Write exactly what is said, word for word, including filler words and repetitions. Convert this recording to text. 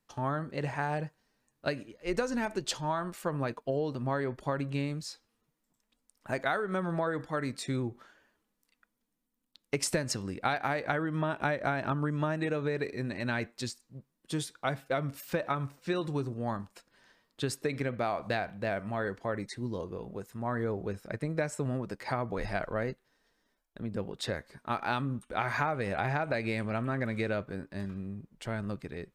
charm it had. Like, it doesn't have the charm from like old Mario Party games. Like, I remember Mario Party two extensively. I I I remind I, I I'm reminded of it, and and I just just I I'm fi I'm filled with warmth just thinking about that that Mario Party two logo with Mario with, I think that's the one with the cowboy hat, right? Let me double check. I, I'm I have it. I have that game, but I'm not gonna get up and, and try and look at it.